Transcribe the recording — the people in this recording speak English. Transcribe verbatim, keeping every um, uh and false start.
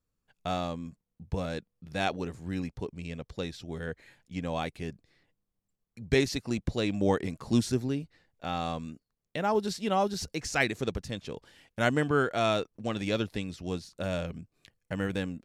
Um, but that would have really put me in a place where, you know, I could basically play more inclusively. Um, and I was just, you know, I was just excited for the potential. And I remember uh, one of the other things was um, I remember them